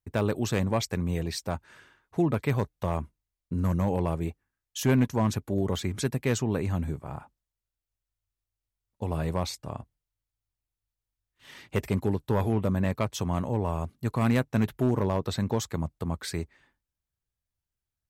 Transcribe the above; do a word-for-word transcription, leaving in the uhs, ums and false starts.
tälle usein vastenmielistä, Hulda kehottaa, no no Olavi, syö nyt vaan se puurosi, se tekee sulle ihan hyvää. Ola ei vastaa. Hetken kuluttua Hulda menee katsomaan Olaa, joka on jättänyt puurolautasen koskemattomaksi,